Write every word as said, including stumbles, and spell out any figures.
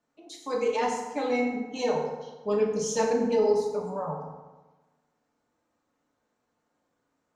For the Esquiline Hill, one of the seven hills of Rome.